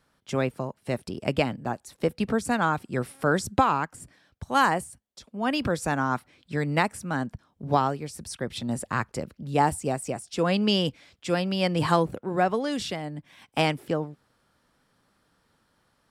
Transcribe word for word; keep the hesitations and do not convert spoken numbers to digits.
joyful fifty. Again, that's fifty percent off your first box plus twenty percent off your next month while your subscription is active. Yes, yes, yes. Join me. Join me in the health revolution and feel